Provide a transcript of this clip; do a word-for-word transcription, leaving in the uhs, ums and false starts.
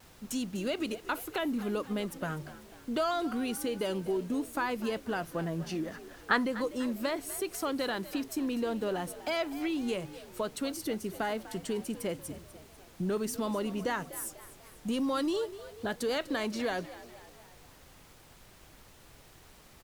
D B wey be the African Development Bank don gree say dem go do five-year plan for Nigeria and they go invest six hundred fifty million dollars every year for twenty twenty-five to twenty thirty. No be small money be that. The money na to help Nigeria